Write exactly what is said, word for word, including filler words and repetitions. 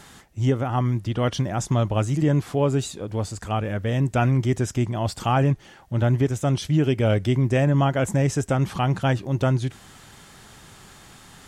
Hier haben die Deutschen erstmal Brasilien vor sich, du hast es gerade erwähnt, dann geht es gegen Australien und dann wird es dann schwieriger. Gegen Dänemark als nächstes, dann Frankreich und dann Südkorea.